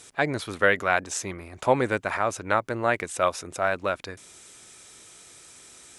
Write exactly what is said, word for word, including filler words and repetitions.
Agnes was very glad to see me, and told me that the house had not been like itself since I had left it.